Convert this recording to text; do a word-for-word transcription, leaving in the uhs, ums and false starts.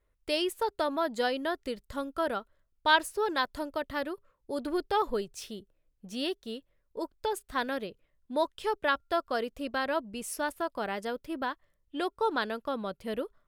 ତେଇଶତମ ଜୈନ ତୀର୍ଥଙ୍କର ପାର୍ଶ୍ୱନାଥଙ୍କଠାରୁ ଉଦ୍ଭୂତ ହୋଇଛି, ଯିଏକି ଉକ୍ତ ସ୍ଥାନରେ ମୋକ୍ଷ ପ୍ରାପ୍ତ କରିଥିବାର ବିଶ୍ୱାସ କରାଯାଉଥିବା ଲୋକମାନଙ୍କ ମଧ୍ୟରୁ